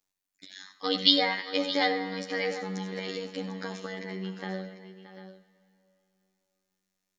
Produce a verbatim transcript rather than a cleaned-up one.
Hoy día, este álbum no está disponible ya que nunca fue reeditado.